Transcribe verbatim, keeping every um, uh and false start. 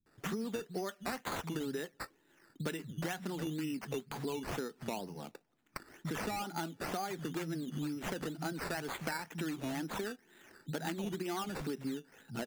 prove it or exclude it, but it definitely needs a closer follow-up. So, Sean, I'm sorry for giving you such an unsatisfactory answer, but I need to be honest with you. Uh,